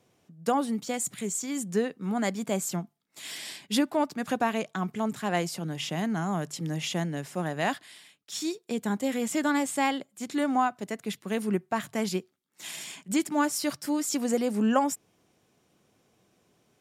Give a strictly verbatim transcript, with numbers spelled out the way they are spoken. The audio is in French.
dans une pièce précise de mon habitation. Je compte me préparer un plan de travail sur Notion, hein, Team Notion Forever. Qui est intéressé dans la salle ? Dites-le moi, peut-être que je pourrais vous le partager. Dites-moi surtout si vous allez vous lancer